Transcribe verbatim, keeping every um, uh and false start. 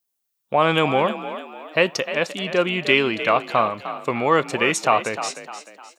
Want to know more? Head to F E W daily dot com for more of today's topics.